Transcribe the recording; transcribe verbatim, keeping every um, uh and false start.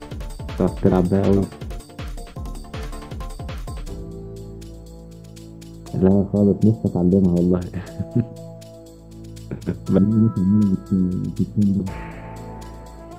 Cascabel. لا خالص لسه اتعلمها والله. بقالي لسه عمال بت- بتتكلم.